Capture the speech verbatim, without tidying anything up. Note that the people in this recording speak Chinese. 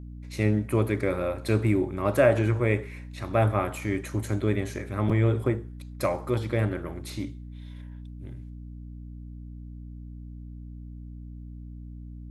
先做这个遮蔽物，然后再来就是会想办法去储存多一点水分，他们又会找各式各样的容器。嗯。